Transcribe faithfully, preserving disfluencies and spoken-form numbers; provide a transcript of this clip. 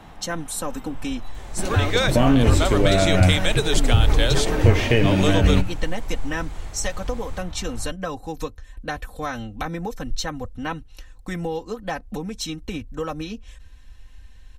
trăm so với cùng kỳ. Internet Việt Nam sẽ có tốc độ tăng trưởng dẫn đầu khu vực đạt khoảng ba mươi mốt phần trăm một năm, quy mô ước đạt bốn mươi chín tỷ đô la Mỹ